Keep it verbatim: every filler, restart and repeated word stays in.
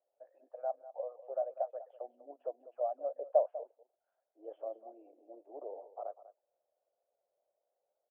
entrenando fuera de casa, que son muchos, muchos años, he estado solo. Y eso es muy, muy duro para